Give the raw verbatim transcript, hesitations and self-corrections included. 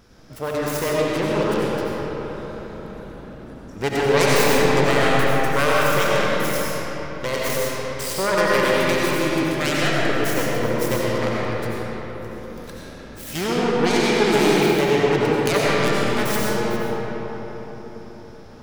For it is very diligent, the duration of our things that sort of immediately bring up to the seven. Few really believe that it would ever be possible